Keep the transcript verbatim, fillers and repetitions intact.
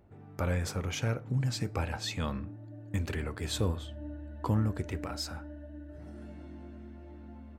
para desarrollar una separación entre lo que sos con lo que te pasa.